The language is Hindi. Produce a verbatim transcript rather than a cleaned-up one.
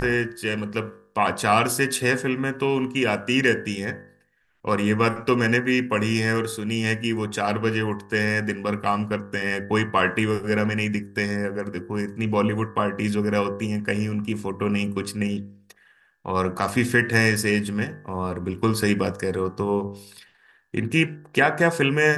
से मतलब चार से छह फिल्में तो उनकी आती ही रहती हैं। और ये बात तो मैंने भी पढ़ी है और सुनी है कि वो चार बजे उठते हैं, दिन भर काम करते हैं, कोई पार्टी वगैरह में नहीं दिखते हैं। अगर देखो इतनी बॉलीवुड पार्टीज वगैरह होती हैं, कहीं उनकी फोटो नहीं, कुछ नहीं। और काफी फिट हैं इस एज में। और बिल्कुल सही बात कह रहे हो। तो इनकी क्या क्या फिल्में